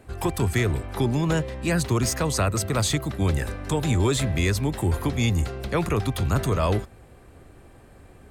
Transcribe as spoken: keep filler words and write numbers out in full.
cotovelo, coluna e as dores causadas pela chikungunya. Tome hoje mesmo o Curcumine. É um produto natural